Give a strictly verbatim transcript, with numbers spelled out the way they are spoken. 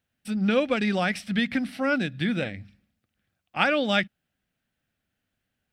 Nobody likes to be confronted, do they? I don't like